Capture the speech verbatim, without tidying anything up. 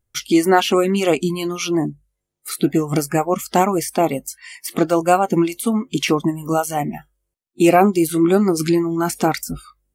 из нашего мира и не нужны», — вступил в разговор второй старец с продолговатым лицом и черными глазами. Иранда изумленно взглянул на старцев.